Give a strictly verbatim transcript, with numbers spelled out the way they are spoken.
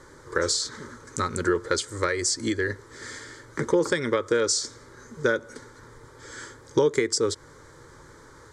press, not in the drill press vise either. The cool thing about this, that locates those